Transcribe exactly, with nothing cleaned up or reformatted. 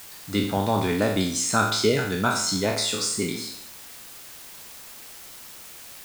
dépendant de l'abbaye Saint-Pierre de Marcillac-sur-Célé.